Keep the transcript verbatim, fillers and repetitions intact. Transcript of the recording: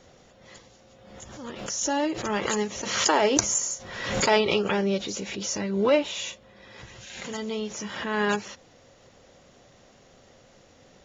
like so. Right, and then for the face, gain ink around the edges if you so wish. Going to need to have